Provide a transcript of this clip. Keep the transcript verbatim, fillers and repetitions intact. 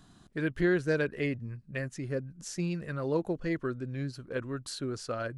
It appears that at Aden, Nancy had seen in a local paper the news of Edward's suicide